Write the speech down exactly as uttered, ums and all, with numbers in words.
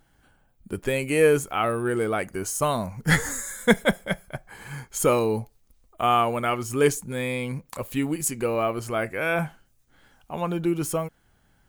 The thing is, I really like this song. So uh, when I was listening a few weeks ago, I was like, uh, I want to do the song.